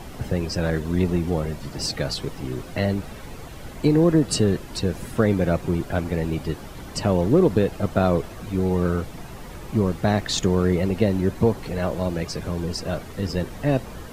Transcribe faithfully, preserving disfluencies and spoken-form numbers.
things that I really wanted to discuss with you. And in order to, to frame it up, we, I'm going to need to tell a little bit about your your backstory. And again, your book, An Outlaw Makes It Home, is, uh, is an ep